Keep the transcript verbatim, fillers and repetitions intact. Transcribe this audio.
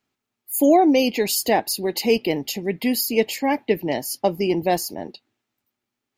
Four major steps were taken to reduce the attractiveness of the investment.